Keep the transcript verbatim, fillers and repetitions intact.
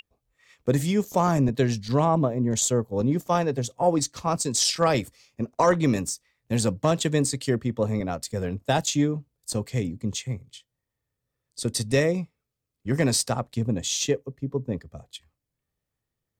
But if you find that there's drama in your circle and you find that there's always constant strife and arguments, there's a bunch of insecure people hanging out together. And if that's you, it's okay. You can change. So today, you're going to stop giving a shit what people think about you.